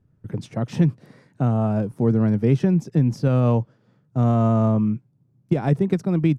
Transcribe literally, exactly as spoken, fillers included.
construction uh, for the renovations. And so, um, yeah, I think it's going to be